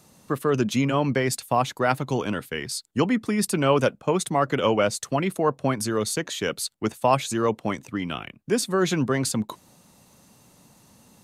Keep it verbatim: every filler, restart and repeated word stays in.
Prefer the genome-based Phosh graphical interface, you'll be pleased to know that post-market O S twenty-four point oh six ships with Phosh zero point three nine. This version brings some